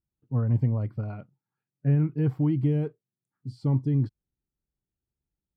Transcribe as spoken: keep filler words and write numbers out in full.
or anything like that. And if we get something